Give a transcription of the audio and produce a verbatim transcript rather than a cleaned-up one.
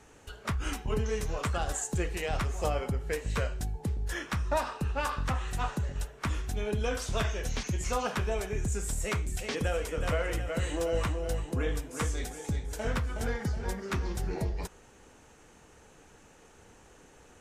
What do you mean, what's that sticking out the side of the picture? No, it looks like it. It's not like, no, it's a sink. sink you know, it's a very, very broad, rim, sink.